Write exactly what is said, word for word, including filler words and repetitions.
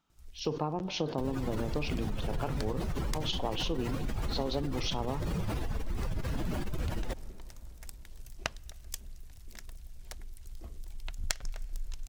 Sopàvem sota l'ombra de dos llums de carbur, als quals sovint se'ls embussava